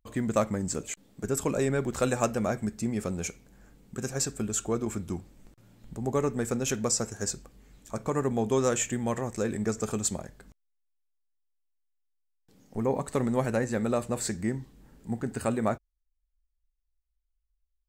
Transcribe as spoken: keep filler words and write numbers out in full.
التقييم بتاعك ما ينزلش. بتدخل اي ماب وتخلي حد معاك من التيم يفنشك، بتتحسب في السكواد وفي الدو. بمجرد ما يفنشك بس هتتحسب. هتكرر الموضوع ده عشرين مرة هتلاقي الانجاز ده خلص معاك. ولو اكتر من واحد عايز يعملها في نفس الجيم ممكن تخلي معاك